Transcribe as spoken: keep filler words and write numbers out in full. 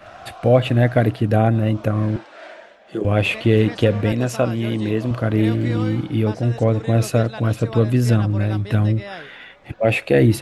esporte, né, cara, que dá, né? Então, eu acho que é, que é bem nessa linha aí mesmo, cara, e, e eu concordo com essa, com essa tua visão, né? Então, eu acho que é isso.